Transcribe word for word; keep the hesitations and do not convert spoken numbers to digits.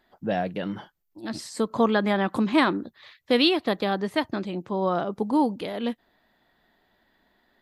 vägen. Så kollade jag när jag kom hem. För jag vet att jag hade sett någonting på, på Google.